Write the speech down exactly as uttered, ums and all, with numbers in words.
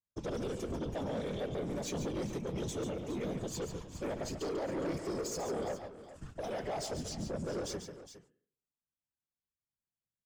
Totalmente estamos en la terminación de este comienzo de partida, entonces era casi todo el barrio este de Saula para acá son cincuenta y dos.